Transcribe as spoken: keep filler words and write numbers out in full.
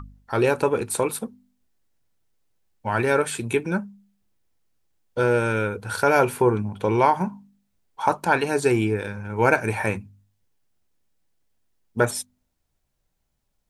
عليها طبقة صلصة وعليها رشة جبنة. آه، دخلها الفرن وطلعها، وحط عليها زي آه، ورق ريحان بس.